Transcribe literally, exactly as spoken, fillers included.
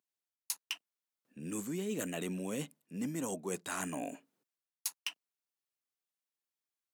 Nuthu ya igana rĩmwe nĩ mĩrongo ĩtano.